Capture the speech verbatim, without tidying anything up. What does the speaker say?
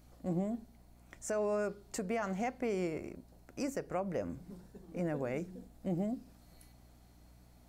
Mm-hmm. So uh, to be unhappy is a problem, in a way. Mm-hmm.